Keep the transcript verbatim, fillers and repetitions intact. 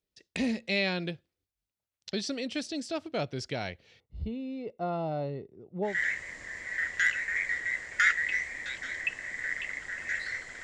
And there's some interesting stuff about this guy. He, uh, well...